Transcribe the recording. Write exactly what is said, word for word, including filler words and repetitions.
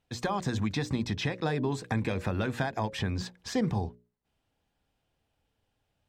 For starters, we just need to check labels and go for low-fat options. Simple.